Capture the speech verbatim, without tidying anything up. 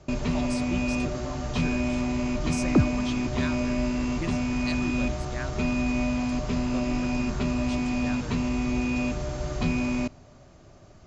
Paul speaks to the Roman church. He's saying, I want you to gather, because everybody's gathered. But we're looking for permission to gather.